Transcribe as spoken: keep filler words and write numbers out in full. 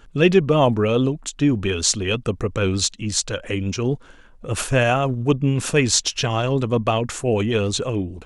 Lady Barbara looked dubiously at the proposed Easter angel, a fair, wooden-faced child of about four years old.